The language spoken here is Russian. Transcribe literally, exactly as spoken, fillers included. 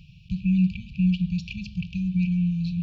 Как в Майнкрафт можно построить портал в мир Алмаза.